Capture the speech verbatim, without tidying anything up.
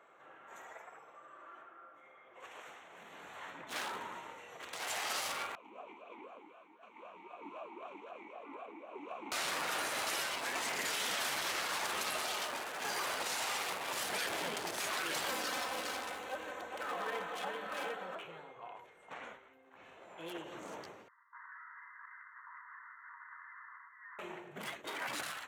Aced.